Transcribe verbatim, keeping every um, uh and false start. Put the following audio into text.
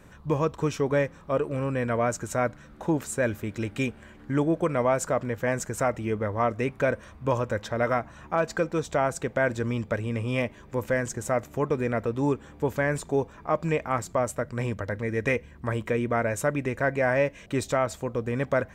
बहुत खुश हो गए और उन्होंने नवाज़ के साथ खूब सेल्फी क्लिक की। लोगों को नवाज़ का अपने फैंस के साथ ये व्यवहार देखकर बहुत अच्छा लगा। आजकल तो स्टार्स के पैर ज़मीन पर ही नहीं है, वो फैंस के साथ फ़ोटो देना तो दूर, वो फैंस को अपने आसपास तक नहीं भटकने देते। वहीं कई बार ऐसा भी देखा गया है कि स्टार्स फ़ोटो देने पर